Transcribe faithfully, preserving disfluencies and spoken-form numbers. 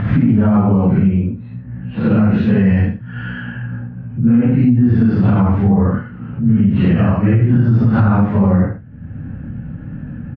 feed our well-being, should understand maybe this is a time for me to help. Maybe this is a time for